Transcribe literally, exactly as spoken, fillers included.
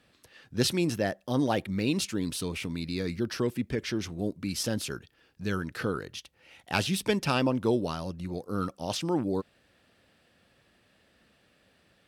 This means that, unlike mainstream social media, your trophy pictures won't be censored. They're encouraged. As you spend time on Go Wild, you will earn awesome rewards.